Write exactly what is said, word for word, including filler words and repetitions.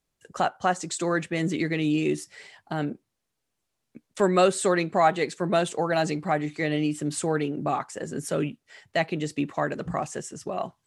plastic storage bins that you're going to use. Um, for most sorting projects, for most organizing projects, you're going to need some sorting boxes. And so that can just be part of the process as well.